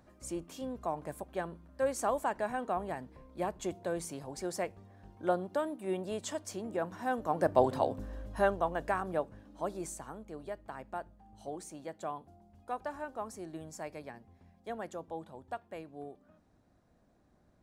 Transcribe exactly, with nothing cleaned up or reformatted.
是天降嘅福音，對守法嘅香港人也絕對是好消息。倫敦願意出錢養香港嘅暴徒，香港嘅監獄可以省掉一大筆，好事一樁。覺得香港是亂世嘅人，因為做暴徒得庇護。